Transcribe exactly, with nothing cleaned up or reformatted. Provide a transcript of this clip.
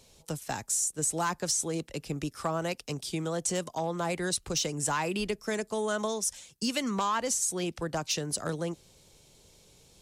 effects. This lack of sleep, it can be chronic and cumulative. All-nighters push anxiety to critical levels. Even modest sleep reductions are linked